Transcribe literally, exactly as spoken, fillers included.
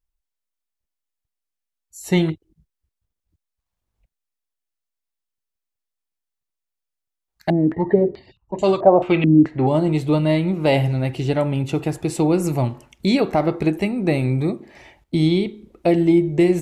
Sim, é, porque você falou que ela foi no início do ano, início do ano é inverno, né? Que geralmente é o que as pessoas vão. E eu tava pretendendo ir ali